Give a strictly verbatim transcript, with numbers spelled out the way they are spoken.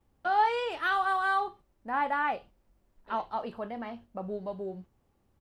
เอ้ยเอาเอาเอาได้ได้เอาเอาอีกคนได้ไหมบาบูมบาบูม